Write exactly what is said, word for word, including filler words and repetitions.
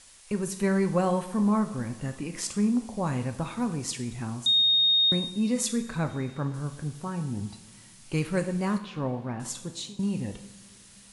It was very well for Margaret that the extreme quiet of the Harley Street house during Edith's recovery from her confinement gave her the natural rest which she needed.